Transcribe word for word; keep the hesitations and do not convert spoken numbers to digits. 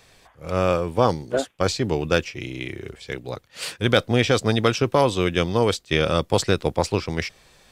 Вам да? Спасибо, удачи и всех благ. Ребят, мы сейчас на небольшую паузу уйдем, новости, после этого послушаем еще...